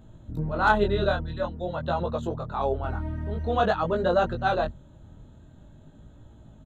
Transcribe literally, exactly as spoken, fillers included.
wallahi naira miliyan goma ta maka so ka kawo mana in kuma da abin da za ka ƙara